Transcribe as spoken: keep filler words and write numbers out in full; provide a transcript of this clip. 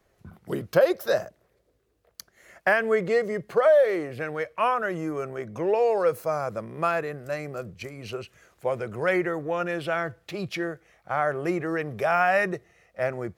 We take that and we give you praise and we honor you and we glorify the mighty name of Jesus, for the greater one is our teacher, our leader and guide, and we